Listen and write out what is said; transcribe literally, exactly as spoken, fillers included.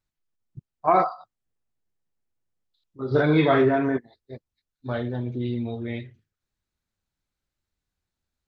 हाँ, बजरंगी भाईजान में देखते हैं, भाईजान की मूवी।